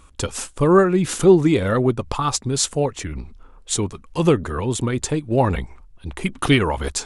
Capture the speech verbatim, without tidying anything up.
to thoroughly fill the air with the past misfortune, so that other girls may take warning and keep clear of it.